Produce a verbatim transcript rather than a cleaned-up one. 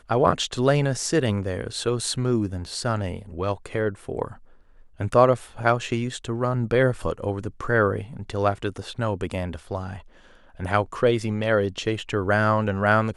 I watched Lena sitting there so smooth and sunny and well cared for, and thought of how she used to run barefoot over the prairie until after the snow began to fly, and how Crazy Mary chased her round and round the